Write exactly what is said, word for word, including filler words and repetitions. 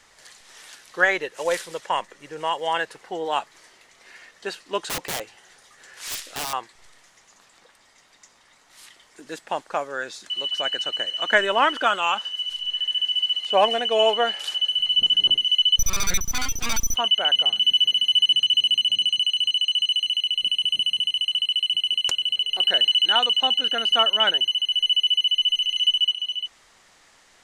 Grade it away from the pump. You do not want it to pool up. This looks okay. Um, this pump cover is looks like it's okay. Okay, the alarm's gone off. So I'm going to go over, pump back on. Okay, now the pump is going to start running.